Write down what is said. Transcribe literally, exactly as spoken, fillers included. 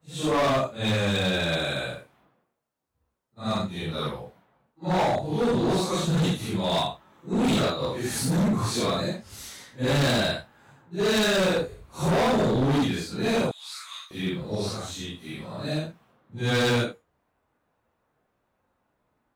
私は、えー、なんて言うんだろう。まあ、ほとんど大阪市内っていうのは、海だったわけですね、昔はね。ええー。で、川も多いですね、大阪っていうの、大阪市っていうのはね。で、